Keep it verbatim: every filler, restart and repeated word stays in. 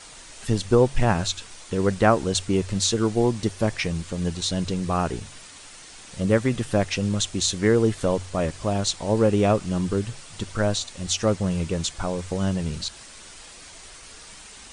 If his bill passed, there would doubtless be a considerable defection from the dissenting body, and every defection must be severely felt by a class already outnumbered, depressed, and struggling against powerful enemies.